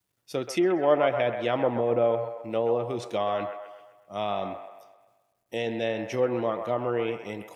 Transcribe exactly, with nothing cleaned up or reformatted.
So tier one, I had Yamamoto, Nola, who's gone, um, and then Jordan Montgomery and